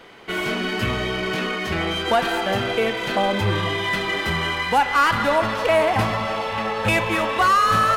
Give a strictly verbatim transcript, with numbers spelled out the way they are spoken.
What's ahead for me? But I don't care if you buy